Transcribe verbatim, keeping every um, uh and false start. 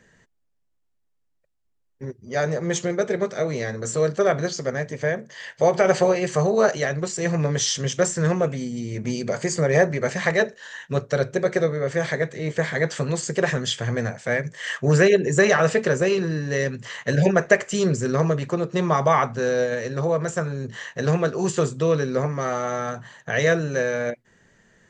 يعني مش من بدري موت قوي يعني، بس هو اللي طلع بلبس بناتي فاهم. فهو بتاع ده، فهو ايه، فهو يعني بص ايه، هم مش مش بس ان هم بي بيبقى في سيناريوهات، بيبقى في حاجات مترتبه كده، وبيبقى فيها حاجات ايه، في حاجات في النص كده احنا مش فاهمينها فاهم. وزي ال- زي على فكره زي ال- اللي هم التاك تيمز، اللي هم بيكونوا اتنين مع بعض، آه، اللي هو مثلا اللي هم الاوسوس دول، اللي هم عيال